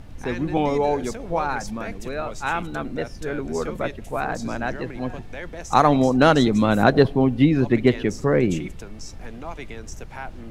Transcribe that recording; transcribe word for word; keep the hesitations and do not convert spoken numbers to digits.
Said we want all your quiet money. Well, I'm not necessarily worried about your quiet money. I just want you, I don't want none of your money. I just want Jesus to get your praise.